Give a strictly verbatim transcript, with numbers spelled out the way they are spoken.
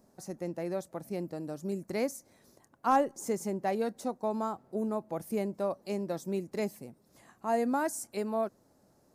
setenta y dos por ciento en dos mil tres al sesenta y ocho coma uno por ciento en dos mil trece. Además, hemos